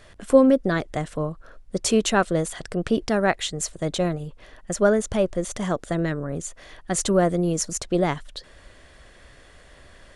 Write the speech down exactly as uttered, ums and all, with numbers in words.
Before midnight, therefore, the two travellers had complete directions for their journey, as well as papers to help their memories as to where the news was to be left.